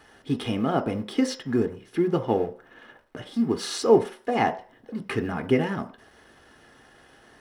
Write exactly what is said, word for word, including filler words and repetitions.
He came up and kissed Goody through the hole, but he was so fat that he could not get out.